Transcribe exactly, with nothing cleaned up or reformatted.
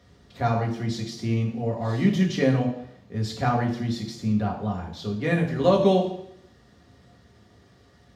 Calvary three sixteen, or our YouTube channel is Calvary three sixteen dot live. So again, if you're local,